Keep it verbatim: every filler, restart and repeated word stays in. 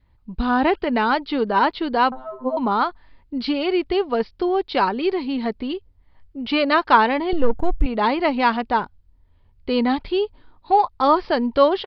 ભારતના જુદા જુદા ભાગોમાં જે રીતે વસ્તુઓ ચાલી રહી હતી, જેના કારણે લોકો પીડાઈ રહ્યા હતા, તેનાથી હું અસંતોષ